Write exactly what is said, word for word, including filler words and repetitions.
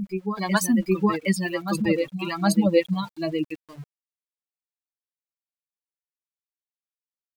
antigua, la más antigua es la del Cordero, y la más moderna la del perdón.